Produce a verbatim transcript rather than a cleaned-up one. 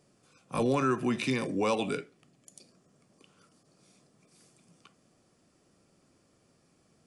I wonder if we can't weld it.